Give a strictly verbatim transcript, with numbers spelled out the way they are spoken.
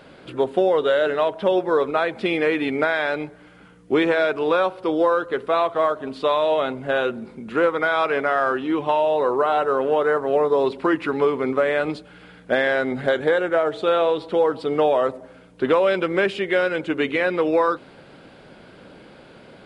Before that, in October of nineteen eighty-nine, we had left the work at Fouke, Arkansas, and had driven out in our U-Haul or Ryder or whatever, one of those preacher-moving vans, and had headed ourselves towards the north to go into Michigan and to begin the work